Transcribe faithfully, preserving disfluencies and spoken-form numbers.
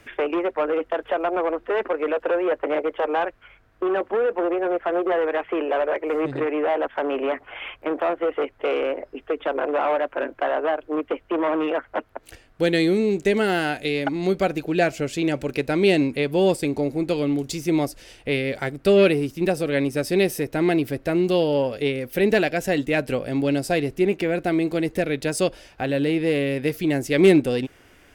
feliz de poder estar charlando con ustedes, porque el otro día tenía que charlar y no pude porque vino mi familia de Brasil. La verdad que le di prioridad a la familia. Entonces este estoy charlando ahora para, para dar mi testimonio. Bueno, y un tema eh, muy particular, Georgina, porque también eh, vos, en conjunto con muchísimos eh, actores, distintas organizaciones, se están manifestando eh, frente a la Casa del Teatro en Buenos Aires. Tiene que ver también con este rechazo a la ley de, de financiamiento.